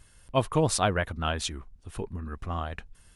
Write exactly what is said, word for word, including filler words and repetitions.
"Of course I recognize you," the footman replied.